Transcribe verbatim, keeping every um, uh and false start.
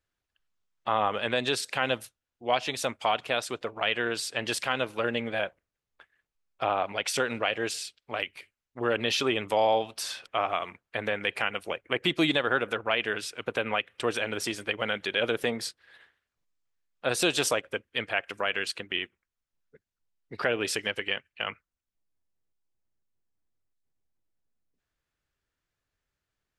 Um, and then just kind of watching some podcasts with the writers and just kind of learning that um, like certain writers like were initially involved, um, and then they kind of like like people you never heard of, they're writers, but then like towards the end of the season they went and did other things. Uh, so it's just like the impact of writers can be incredibly significant. Yeah.